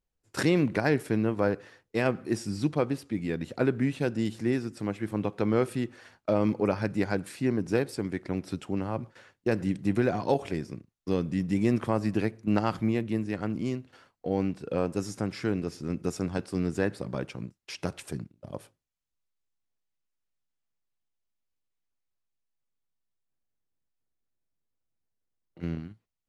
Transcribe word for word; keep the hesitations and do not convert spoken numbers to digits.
extrem geil finde, weil er ist super wissbegierig. Alle Bücher, die ich lese, zum Beispiel von Doktor Murphy, ähm, oder halt, die halt viel mit Selbstentwicklung zu tun haben, ja, die, die will er auch lesen. So, die, die gehen quasi direkt nach mir, gehen sie an ihn. Und äh, das ist dann schön, dass, dass dann halt so eine Selbstarbeit schon stattfinden darf. Mhm.